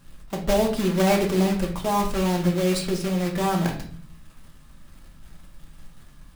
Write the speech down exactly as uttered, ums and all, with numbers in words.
A bulky, ragged length of cloth around the waist was the inner garment.